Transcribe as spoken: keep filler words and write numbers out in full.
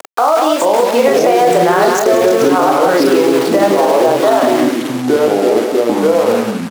All these computer fans and I'm still too hot for you. Done, done, done.